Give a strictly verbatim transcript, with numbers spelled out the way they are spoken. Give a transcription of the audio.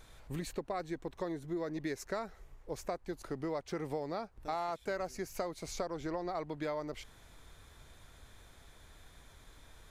W listopadzie pod koniec była niebieska, ostatnio była czerwona, a teraz jest cały czas szaro-zielona albo biała na przykład.